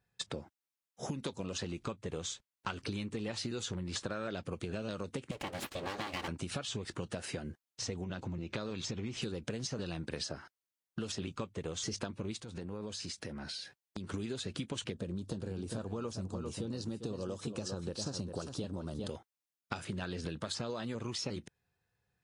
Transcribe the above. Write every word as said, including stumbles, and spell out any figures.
Junto con los helicópteros, al cliente le ha sido suministrada la propiedad aerotécnica destinada a garantizar su explotación, según ha comunicado el servicio de prensa de la empresa. Los helicópteros están provistos de nuevos sistemas, incluidos equipos que permiten realizar vuelos en condiciones meteorológicas adversas en cualquier momento. A finales del pasado año Rusia y